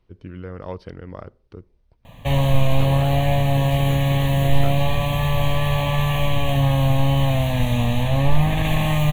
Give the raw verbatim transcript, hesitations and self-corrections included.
at de ville lave en aftale med mig, at der, der var